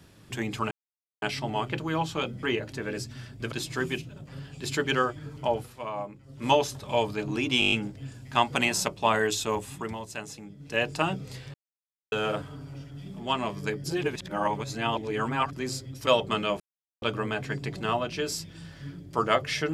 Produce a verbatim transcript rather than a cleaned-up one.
to international market. We also had three activities. The distribute, distributor of um, most of the leading companies, suppliers of remote sensing data. Uh, one of the positives was now the development of photogrammetric technologies, production,